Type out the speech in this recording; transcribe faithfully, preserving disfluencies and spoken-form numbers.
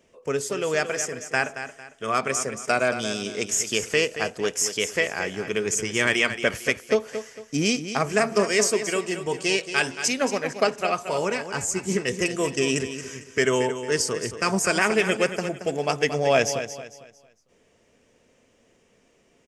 Por eso lo voy a presentar, lo voy a presentar a mi ex jefe, a tu ex jefe, a, yo creo que se llevarían perfecto. Y hablando de eso, creo que invoqué al chino con el cual trabajo ahora, así que me tengo que ir. Pero eso, estamos al habla y me cuentas un poco más de cómo va eso.